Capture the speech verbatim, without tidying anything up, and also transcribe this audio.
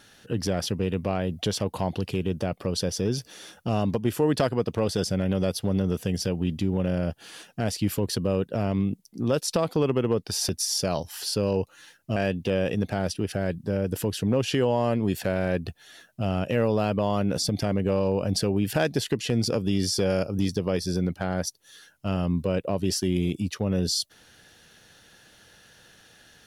exacerbated by just how complicated that process is. Um, but before we talk about the process, and I know that's one of the things that we do want to ask you folks about, um, let's talk a little bit about this itself. So uh, in the past, we've had uh, the folks from Noshio on, we've had uh, Aerolab on some time ago. And so we've had descriptions of these, uh, of these devices in the past. Um, but obviously each one is